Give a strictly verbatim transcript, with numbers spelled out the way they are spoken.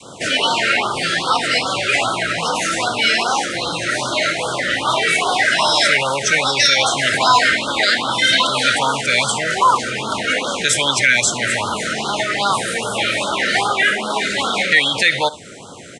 ultra, this asks for my phone. Turn the phone to ask for it. This one's gonna ask for my phone. Here, you take both.